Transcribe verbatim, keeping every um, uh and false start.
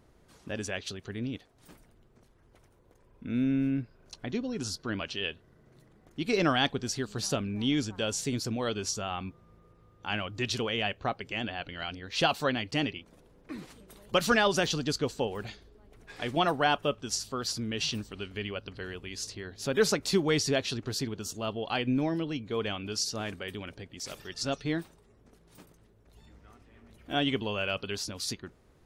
That is actually pretty neat. Mm, I do believe this is pretty much it. You can interact with this here for some news. It does seem some more of this, um, I don't know, digital A I propaganda happening around here. Shop for an identity. But for now, let's actually just go forward. I want to wrap up this first mission for the video at the very least here. So there's like two ways to actually proceed with this level. I normally go down this side, but I do want to pick these upgrades up here. Uh, you can blow that up, but there's no secret